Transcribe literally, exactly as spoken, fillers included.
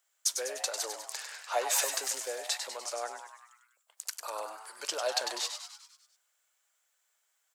Welt, also High-Fantasy-Welt, kann man sagen, ähm, mittelalterlich.